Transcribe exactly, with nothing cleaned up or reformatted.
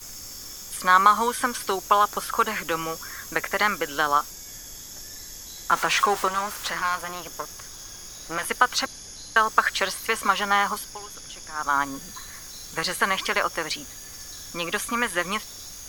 S námahou jsem stoupala po schodech domu, ve kterém bydlela, a taškou plnou zpřeházených bot. V mezipatře dal pach čerstvě smaženého spolu s očekáváním. Dveře se nechtěly otevřít. Někdo s nimi zevnitř